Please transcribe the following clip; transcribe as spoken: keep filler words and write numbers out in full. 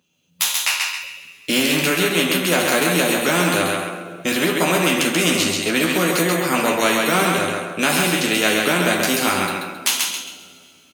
Eirindiro ry'ebintu bya kare bya Uganda niribikwamo ebintu bingi ebirikworeka eby'obuhangwa bwa Uganda n'aha emigire ya Uganda nk'ihanga.